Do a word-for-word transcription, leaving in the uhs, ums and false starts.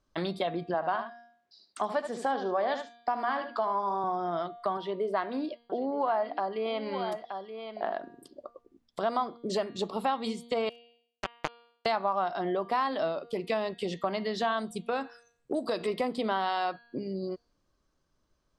amis qui habitent là-bas. En fait, c'est ça, je voyage pas mal quand, quand j'ai des amis ou aller... aller euh, vraiment, je préfère visiter, avoir un, un local, euh, quelqu'un que je connais déjà un petit peu ou que quelqu'un qui m'a...